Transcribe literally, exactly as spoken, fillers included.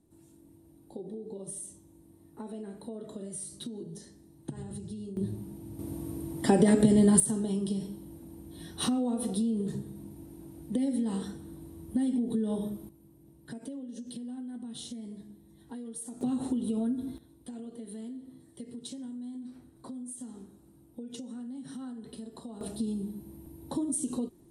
Cobugos avena corcore stud paavgin cadea penena samenge hau avgin devla nai guglo cateul juchelana bashen aiol sapahul ion taroteven te pucenamen consam ol chohane han kerko avgin consiko